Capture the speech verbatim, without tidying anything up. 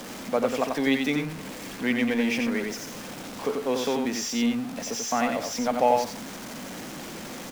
but the fluctuating remuneration rates could also be seen as a sign of Singapore's